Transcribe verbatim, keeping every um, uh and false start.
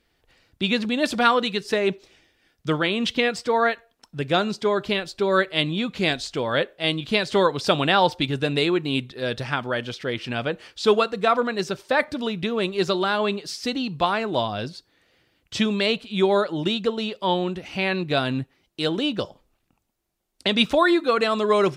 Because a municipality could say, the range can't store it, the gun store can't store it, and you can't store it, and you can't store it with someone else because then they would need uh, to have registration of it. So what the government is effectively doing is allowing city bylaws to make your legally owned handgun illegal. And before you go down the road of,